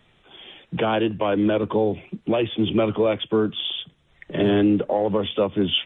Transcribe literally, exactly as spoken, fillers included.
guided by medical, licensed medical experts, and all of our stuff is